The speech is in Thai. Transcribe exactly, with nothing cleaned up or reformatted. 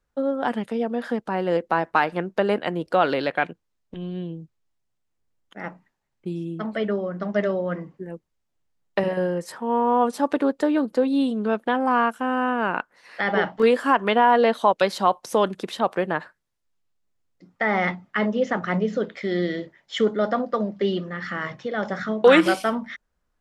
เอออันนั้นก็ยังไม่เคยไปเลยไปไปงั้นไปเล่นอันนี้ก่อนเลยแล้วกันอืมแบบดีต้องไปโดนต้องไปโดนแล้วเออชอบชอบไปดูเจ้าหยงเจ้าหญิงแบบน่ารักอ่ะอุแต่แบบ๊ยขาดไม่ได้เลยขอไปช็อปโซนกิฟต์ช็อปด้วยนะแต่อันที่สำคัญที่สุดคือชุดเราต้องตรงธีมนะคะที่เราจะเข้าปาอุ๊ยร์คเราต้อง